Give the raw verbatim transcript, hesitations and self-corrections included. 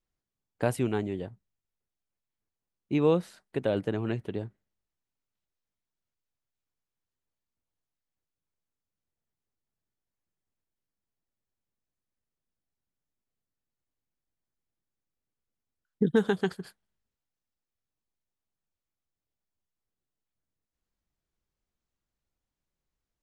Casi un año ya. ¿Y vos, qué tal? ¿Tenés una historia?